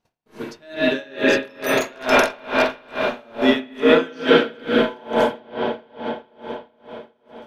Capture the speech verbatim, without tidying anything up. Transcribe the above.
for ten days